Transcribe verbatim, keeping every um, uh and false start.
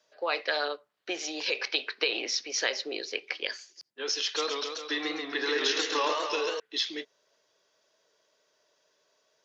quite a busy, hectic days besides music, yes. Ja, es ist gerade bei der letzten Platte ist mit